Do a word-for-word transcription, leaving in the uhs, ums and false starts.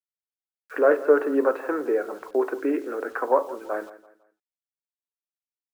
Vielleicht sollte jemand Himbeeren, rote Beeten oder Karotten leihen.